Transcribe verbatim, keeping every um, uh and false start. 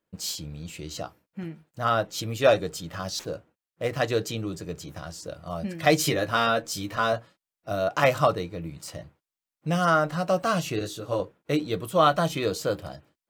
启明学校，嗯，那启明学校有个吉他社，哎，他就进入这个吉他社啊、嗯，开启了他吉他呃爱好的一个旅程。那他到大学的时候，哎，也不错啊，大学有社团，